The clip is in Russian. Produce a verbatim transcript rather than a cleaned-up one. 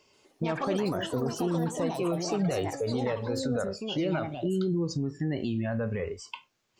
Необходимо, чтобы все инициативы всегда исходили от государств-членов и недвусмысленно ими одобрялись.